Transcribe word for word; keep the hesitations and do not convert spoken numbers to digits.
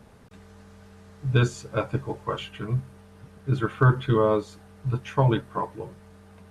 This ethical question is referred to as the trolley problem.